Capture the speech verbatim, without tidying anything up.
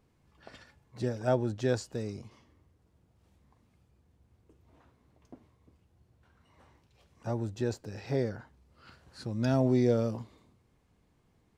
Yeah, that was just a that was just a hair. So now we uh